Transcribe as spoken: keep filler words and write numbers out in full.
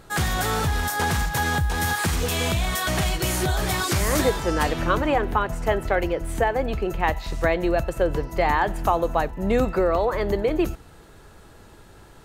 And it's a night of comedy on Fox ten starting at seven. You can catch brand new episodes of Dads, followed by New Girl and the Mindy